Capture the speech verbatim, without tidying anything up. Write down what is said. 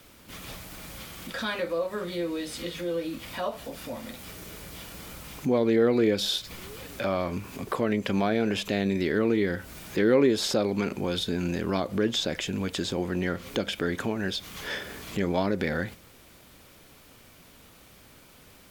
kind of overview is, is really helpful for me. Well, the earliest, um, according to my understanding, the earlier, the earliest settlement was in the Rock Bridge section, which is over near Duxbury Corners, near Waterbury.